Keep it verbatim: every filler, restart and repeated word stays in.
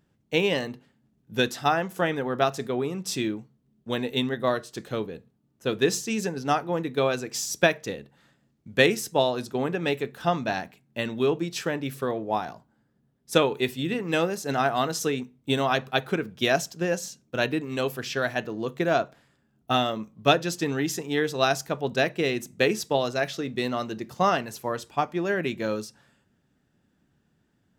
and the time frame that we're about to go into when in regards to COVID. So this season is not going to go as expected. Baseball is going to make a comeback and will be trendy for a while. So if you didn't know this, and I honestly, you know, I, I could have guessed this, but I didn't know for sure. I had to look it up. Um, but just in recent years, the last couple decades, baseball has actually been on the decline as far as popularity goes.